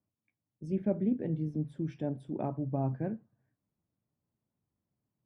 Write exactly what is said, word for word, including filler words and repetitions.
Sie verblieb in diesem Zustand zu Abu Bakr.